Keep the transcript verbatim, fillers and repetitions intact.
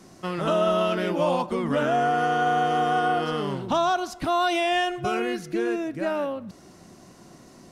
Honey, walk around. Hot as cayenne, but it's good, God.